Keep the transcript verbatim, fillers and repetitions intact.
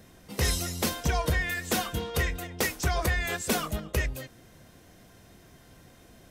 Get your hands up, get, get your hands up.